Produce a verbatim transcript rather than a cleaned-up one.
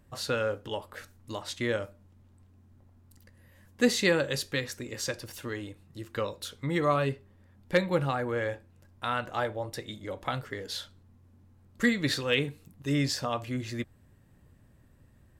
a block last year. This year it's basically a set of three. You've got Mirai, Penguin Highway, and I Want to Eat Your Pancreas. Previously, these have usually